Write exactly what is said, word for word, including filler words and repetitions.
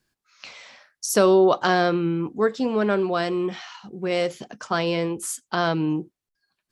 So um, working one-on-one with clients, um,